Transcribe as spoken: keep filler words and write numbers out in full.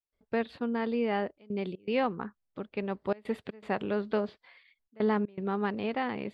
personalidad en el idioma, porque no puedes expresar los dos de la misma manera. Es